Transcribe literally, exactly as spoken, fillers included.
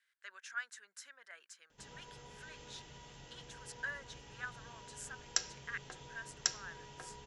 They were trying to intimidate him, to make him flinch. Each was urging the other on to some immediate act of personal violence.